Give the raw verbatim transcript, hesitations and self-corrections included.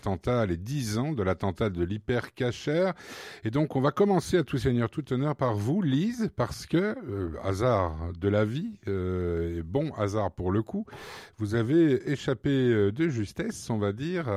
attentat, les dix ans de l'attentat de l'Hyper-Cacher. Et donc, on va commencer à tout seigneur, tout honneur par vous, Lise, parce que, euh, hasard de la vie, euh, et bon hasard pour le coup, vous avez échappé de justesse, on va dire,